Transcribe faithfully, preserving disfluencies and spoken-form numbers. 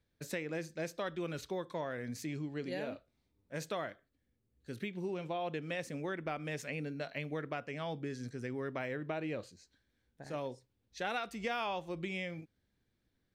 Let's say let's let's start doing a scorecard and see who really yeah. up. Let's start. Because people who involved in mess and worried about mess ain't enough, ain't worried about their own business because they worry about everybody else's. Facts. So shout out to y'all for being